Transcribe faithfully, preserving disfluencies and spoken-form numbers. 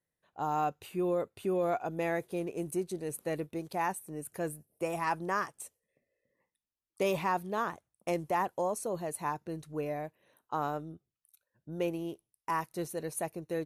uh, pure, pure American indigenous that have been cast in this, because they have not. They have not. And that also has happened where um, many actors that are second, third